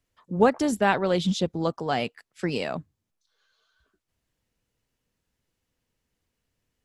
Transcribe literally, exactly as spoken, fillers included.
What does that relationship look like for you?